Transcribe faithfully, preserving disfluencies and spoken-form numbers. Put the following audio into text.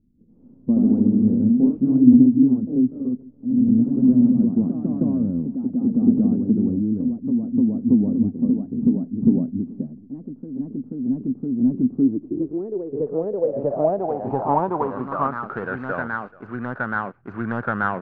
By the way, unfortunately, you can see on Facebook and Instagram has brought sorrow to God for the way you live, for what, for what, for what you posted, for what, for what you said. And I can prove, and I can prove, and I can prove, and I can prove it to you. Because one of the ways, because one of the ways, because one of the ways, because one of the ways we consecrate ourselves, if we make our mouth, if we make our mouth,